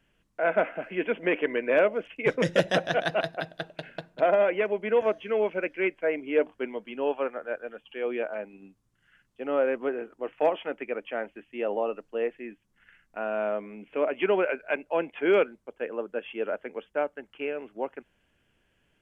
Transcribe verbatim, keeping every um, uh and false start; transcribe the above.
Uh, you're just making me nervous here. uh, yeah, we've been over. Do you know, we've had a great time here when we've been over in, in Australia, and you know, we're fortunate to get a chance to see a lot of the places. Um, so, you know, and on tour in particular this year, I think we're starting in Cairns, working